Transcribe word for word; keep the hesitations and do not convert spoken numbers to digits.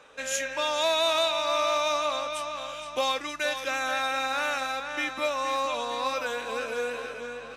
نشیمات بارون غم میباره